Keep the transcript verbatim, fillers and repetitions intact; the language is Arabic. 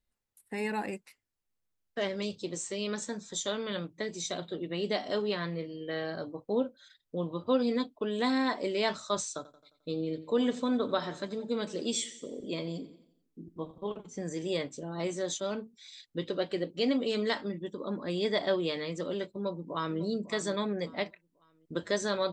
فايه رأيك؟ فهماكي، بس هي مثلا في شرم لما بتاخدي شقة بتبقي بعيدة قوي عن البحور، والبحور هناك كلها اللي هي الخاصة، يعني كل فندق بحر، فانت ممكن ما تلاقيش يعني بحور تنزليها. انت لو عايزة شرم بتبقى كده بجانب ايه، لا مش بتبقى مؤيدة قوي، يعني عايزة اقول لك هما بيبقوا عاملين كذا نوع من الأكل بكذا